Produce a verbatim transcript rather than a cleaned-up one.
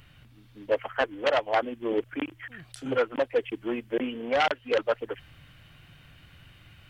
د فقط زر افغانۍ به ورکړي څومره ځمکه چې دوی دوی نیاز دي البته د